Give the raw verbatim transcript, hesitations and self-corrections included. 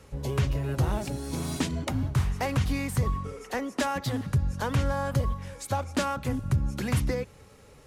Ik heb hazen and kissing and touching. I'm loving. Stop talking, please take